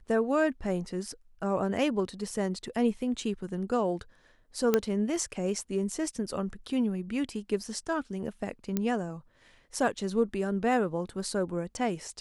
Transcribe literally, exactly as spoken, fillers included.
their word painters are unable to descend to anything cheaper than gold, so that in this case the insistence on pecuniary beauty gives a startling effect in yellow, such as would be unbearable to a soberer taste.